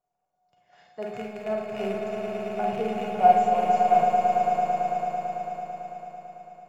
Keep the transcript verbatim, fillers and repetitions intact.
The criminal paid a heavy price for his crime.